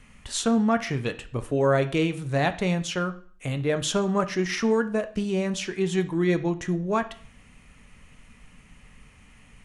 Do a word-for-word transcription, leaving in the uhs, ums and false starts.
to so much of it before I gave that answer, and am so much assured that the answer is agreeable to what